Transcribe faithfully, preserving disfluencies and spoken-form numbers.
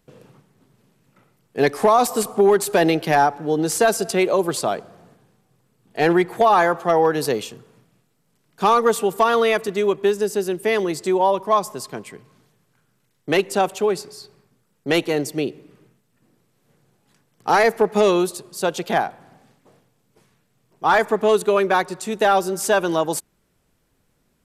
An across-the-board spending cap will necessitate oversight and require prioritization. Congress will finally have to do what businesses and families do all across this country: make tough choices, make ends meet. I have proposed such a cap. I have proposed going back to two thousand seven levels